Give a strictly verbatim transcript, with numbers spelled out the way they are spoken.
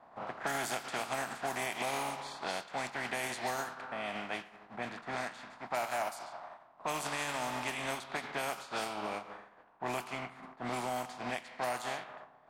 The crew's up to one hundred forty-eight loads, uh, twenty-three days worked, and they've been to two hundred sixty-five houses. Closing in on getting those picked up, so uh, we're looking to move on to the next project.